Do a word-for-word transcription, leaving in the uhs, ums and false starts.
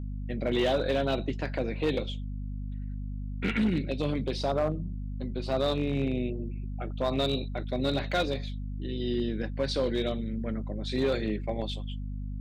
en realidad eran artistas callejeros. Estos empezaron, empezaron actuando en, actuando en las calles y después se volvieron, bueno, conocidos y famosos.